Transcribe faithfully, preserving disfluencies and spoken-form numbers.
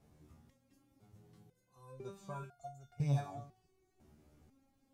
on the front of the panel.